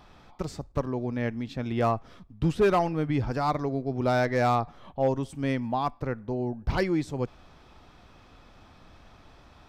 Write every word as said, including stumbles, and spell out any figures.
सत्तर लोगों ने एडमिशन लिया। दूसरे राउंड में भी हजार लोगों को बुलाया गया और उसमें मात्र दो ढाई सौ